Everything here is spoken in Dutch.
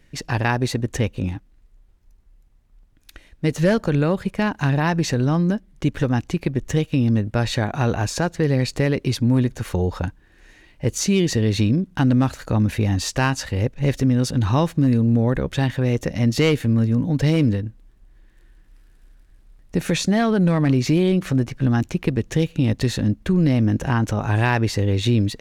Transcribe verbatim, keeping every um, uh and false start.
is Arabische betrekkingen. Met welke logica Arabische landen diplomatieke betrekkingen met Bashar al-Assad willen herstellen is moeilijk te volgen. Het Syrische regime, aan de macht gekomen via een staatsgreep, heeft inmiddels een half miljoen moorden op zijn geweten en zeven miljoen ontheemden. De versnelde normalisering van de diplomatieke betrekkingen tussen een toenemend aantal Arabische regimes